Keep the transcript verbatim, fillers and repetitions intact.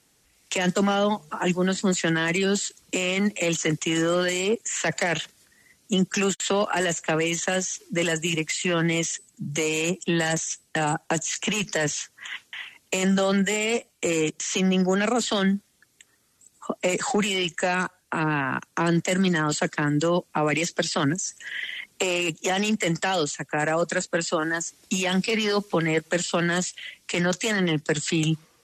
que han tomado algunos funcionarios en el sentido de sacar incluso a las cabezas de las direcciones de las uh, adscritas, en donde eh, sin ninguna razón eh, jurídica uh, han terminado sacando a varias personas, eh, y han intentado sacar a otras personas y han querido poner personas que no tienen el perfil